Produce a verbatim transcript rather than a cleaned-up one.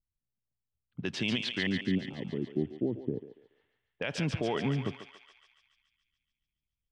The team experiencing the outbreak will forfeit. That's important because